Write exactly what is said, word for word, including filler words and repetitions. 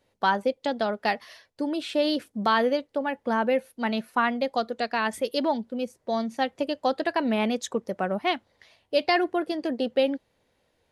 বাজেটটা দরকার, তুমি সেই বাজেট তোমার ক্লাবের মানে ফান্ডে কত টাকা আছে এবং তুমি স্পন্সর থেকে কত টাকা ম্যানেজ করতে পারো, হ্যাঁ, এটার উপর কিন্তু ডিপেন্ড